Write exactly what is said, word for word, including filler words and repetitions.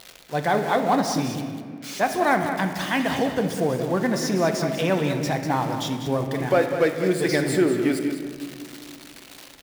Like, I, I want to see... That's what I'm I'm kind of hoping for, that we're going to see, like, some alien technology broken out. But, but used against who? Used...